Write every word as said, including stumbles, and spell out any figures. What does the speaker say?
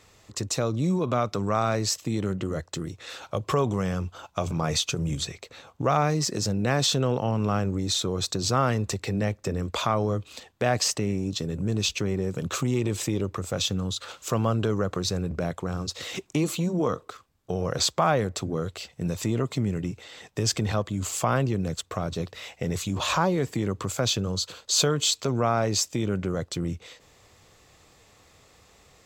to tell you about the Rise Theater Directory, a program of Maestra Music. Rise is a national online resource designed to connect and empower backstage and administrative and creative theater professionals from underrepresented backgrounds. If you work or aspire to work in the theater community, this can help you find your next project. And if you hire theater professionals, search the Rise Theater Directory